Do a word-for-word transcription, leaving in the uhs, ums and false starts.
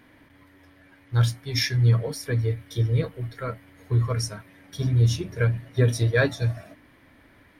Нарспи шывне ӑсрӗ те килне утрӗ хуйхӑрса, килне ҫитрӗ, йӗрте ячӗ.